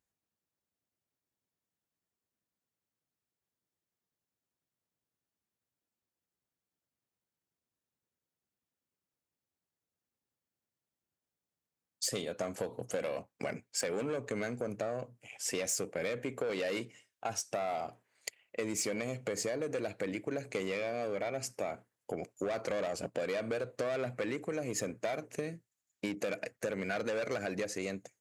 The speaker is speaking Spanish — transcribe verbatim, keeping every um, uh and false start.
Sí, yo tampoco, pero bueno, según lo que me han contado, eh, sí es súper épico y hay hasta ediciones especiales de las películas que llegan a durar hasta como cuatro horas. O sea, podrías ver todas las películas y sentarte y ter- terminar de verlas al día siguiente.